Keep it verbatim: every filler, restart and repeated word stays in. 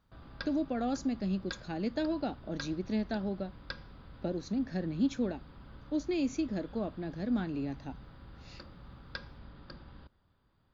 तो वो पड़ोस में कहीं कुछ खा लेता होगा और जीवित रहता होगा। पर उसने घर नहीं छोड़ा, उसने इसी घर को अपना घर मान लिया था।